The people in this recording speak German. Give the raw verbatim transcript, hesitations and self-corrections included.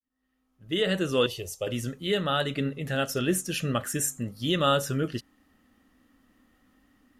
Wer hätte solches bei diesem ehemaligen internationalistischen Marxisten jemals für möglich